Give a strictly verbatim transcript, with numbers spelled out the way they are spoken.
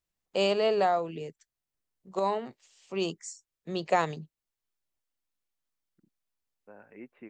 L. Lauliet, Gon Freaks, Mikami. Daichi,